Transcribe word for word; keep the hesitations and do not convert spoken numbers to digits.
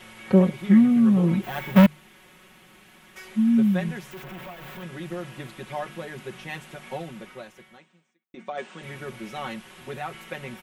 と、うん。The Fender sixty-five Twin Reverb gives guitar players the chance to own the classic nineteen sixty-five Twin Reverb design without spending